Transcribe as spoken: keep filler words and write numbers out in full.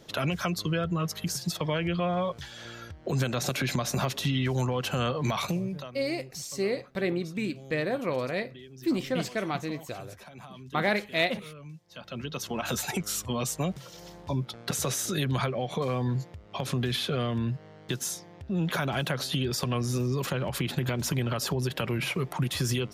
nicht anerkannt zu werden als Kriegsdienstverweigerer. Und wenn das natürlich massenhaft die jungen Leute machen, dann... E se premi B per errore, finisce la schermata iniziale. Magari è... Ja, dann wird das wohl alles nichts, sowas, ne? Und dass das eben halt auch ähm, hoffentlich ähm, jetzt keine Eintagsfliege ist, sondern vielleicht auch wirklich eine ganze Generation sich dadurch äh, politisiert.